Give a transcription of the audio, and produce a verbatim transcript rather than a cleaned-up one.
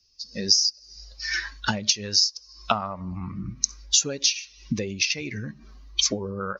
is I just um, switch the shader for